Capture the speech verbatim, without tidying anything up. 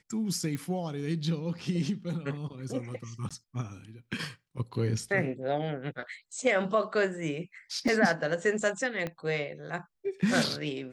tu sei fuori dai giochi, però hai salvato la tua squadra. O questo. Sì, è un po' così. Esatto, la sensazione è quella. Arrivi.